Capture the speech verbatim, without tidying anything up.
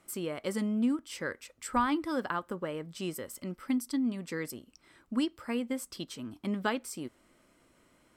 Ecclesia is a new church trying to live out the way of Jesus in Princeton, New Jersey. We pray this teaching invites you